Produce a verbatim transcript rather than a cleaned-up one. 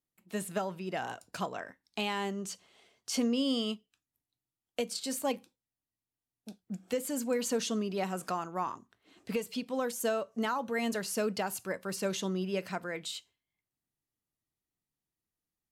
this Velveeta color. And to me, it's just like, this is where social media has gone wrong, because people are so, now brands are so desperate for social media coverage